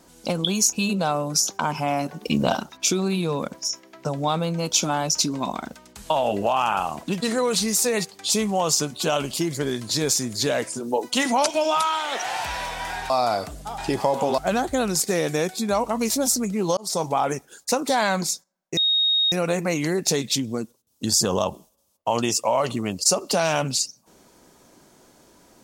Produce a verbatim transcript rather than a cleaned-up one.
At least he knows I had enough. Truly yours, the woman that tries too hard. Oh, wow. Did you hear what she said? She wants y'all to keep it in Jesse Jackson mode. Keep hope alive! Alive. Keep hope alive. And I can understand that, you know. I mean, especially when you love somebody, sometimes, you know, they may irritate you, but you still love them. On this argument, sometimes